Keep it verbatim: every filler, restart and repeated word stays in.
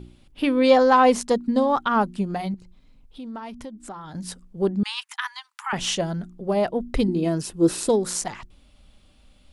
He realized that no argument he might advance would make an impression where opinions were so set.